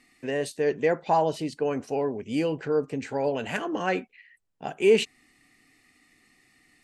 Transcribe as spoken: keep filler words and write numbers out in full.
this, their, their policies going forward with yield curve control, and how might uh, issues